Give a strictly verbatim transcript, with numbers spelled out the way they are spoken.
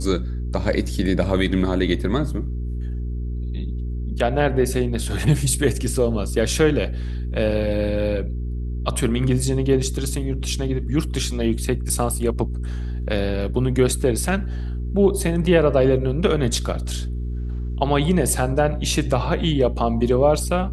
daha etkili, daha verimli hale getirmez mi? Ya neredeyse yine söyleyeyim hiçbir etkisi olmaz. Ya şöyle e, atıyorum İngilizceni geliştirirsin, yurt dışına gidip yurt dışında yüksek lisansı yapıp e, bunu gösterirsen bu senin diğer adayların önünde öne çıkartır. Ama yine senden işi daha iyi yapan biri varsa